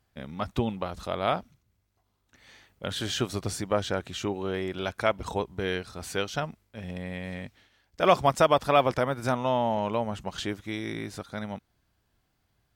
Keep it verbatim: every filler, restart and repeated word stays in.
מתון בהתחלה. ואני חושב ששוב זאת הסיבה שהקישור לקה בחסר שם. הייתה לו החמצה בהתחלה, אבל את האמת את זה אני לא, לא ממש מחשיב, כי שחקנים